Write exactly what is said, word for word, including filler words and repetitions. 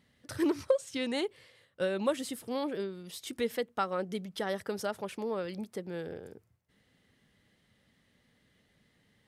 Très non mentionné. Euh, moi, je suis vraiment euh, stupéfaite par un début de carrière comme ça. Franchement, euh, limite, elle me...